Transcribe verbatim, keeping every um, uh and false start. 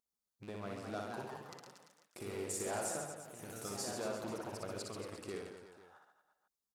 de maíz blanco que se asa, entonces ya tú lo acompañas con lo que quieras.